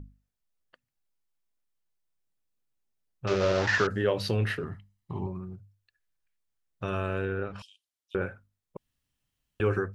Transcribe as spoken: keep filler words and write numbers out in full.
呃，是比较松弛。嗯，呃，对，就是。